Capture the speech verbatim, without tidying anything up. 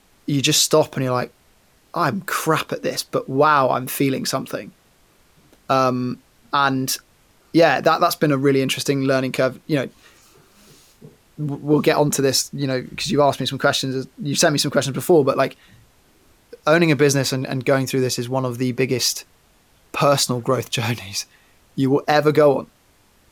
you just stop and you're like, I'm crap at this, but wow, I'm feeling something. Um, and yeah, that, that's been a really interesting learning curve. You know, we'll get onto this, you know, because you asked me some questions, you sent me some questions before, but like owning a business and, and going through this is one of the biggest personal growth journeys you will ever go on.